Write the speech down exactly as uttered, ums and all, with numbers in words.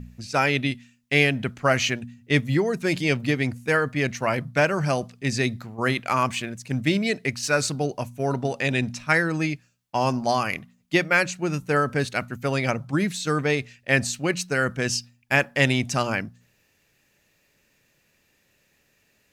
anxiety and depression. If you're thinking of giving therapy a try, BetterHelp is a great option. It's convenient, accessible, affordable, and entirely online. Get matched with a therapist after filling out a brief survey and switch therapists at any time.